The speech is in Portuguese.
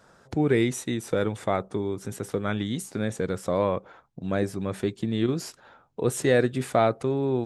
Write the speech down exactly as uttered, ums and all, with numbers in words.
apurei se isso era um fato sensacionalista, né? Se era só mais uma fake news, ou se era de fato